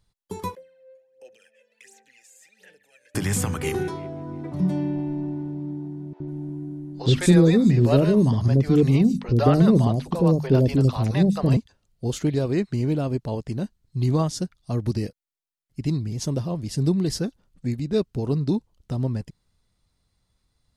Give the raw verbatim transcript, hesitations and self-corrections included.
ඔස්ට්‍රේලියාවේ මෙවර මහමැතිවරණයේ ප්‍රධාන මාතෘකාවක් වෙලා තියෙන කාරණයක් තමයි ඔස්ට්‍රේලියාවේ මේ වෙලාවේ පවතින නිවාස අර්බුදය. ඉතින් මේ සඳහා විසඳුම් ලෙස විවිධ පොරොන්දු තම මැති